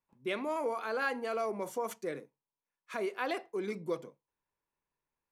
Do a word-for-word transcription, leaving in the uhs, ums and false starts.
Demowo ala nyalawma foftere hay alet o liggoto.